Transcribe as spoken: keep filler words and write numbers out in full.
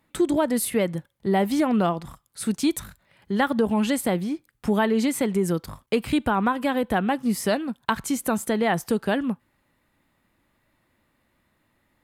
Tout droit de Suède, la vie en ordre. Sous-titre, l'art de ranger sa vie pour alléger celle des autres. Écrit par Margareta Magnusson, artiste installée à Stockholm.